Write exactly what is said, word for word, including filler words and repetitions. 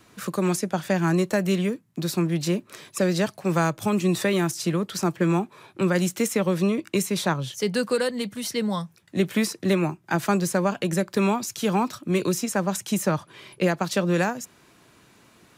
Il faut commencer par faire un état des lieux de son budget. Ça veut dire qu'on va prendre une feuille et un stylo, tout simplement. On va lister ses revenus et ses charges. Ces deux colonnes, les plus, les moins. Les plus, les moins, afin de savoir exactement ce qui rentre, mais aussi savoir ce qui sort. Et à partir de là...